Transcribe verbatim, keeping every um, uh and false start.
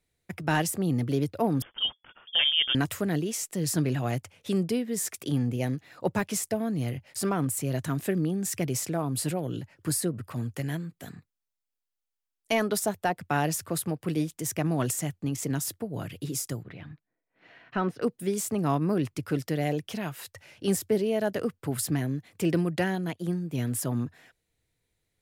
Akbars minne blivit om. Nationalister som vill ha ett hinduiskt Indien och pakistanier som anser att han förminskade islams roll på subkontinenten. Ändå satte Akbars kosmopolitiska målsättning sina spår i historien. Hans uppvisning av multikulturell kraft inspirerade upphovsmän till det moderna Indien som